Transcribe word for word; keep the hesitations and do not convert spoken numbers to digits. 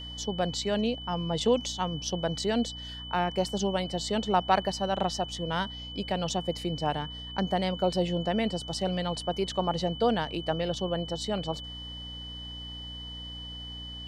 subvencioni amb ajuts, amb subvencions a aquestes urbanitzacions la part que s'ha de recepcionar i que no s'ha fet fins ara. Entenem que els ajuntaments, especialment els petits com Argentona i també les urbanitzacions, els